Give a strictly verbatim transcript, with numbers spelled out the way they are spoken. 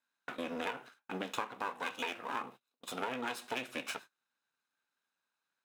in there, and we'll talk about that later on. It's a very nice play feature.